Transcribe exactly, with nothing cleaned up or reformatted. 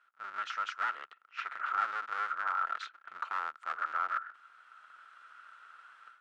Mistress Reddit, she can hardly believe her eyes and called father and daughter.